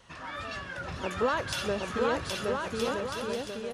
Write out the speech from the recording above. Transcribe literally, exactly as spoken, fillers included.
A blacksmith, a blacksmith, a blacksmith, a blacksmith.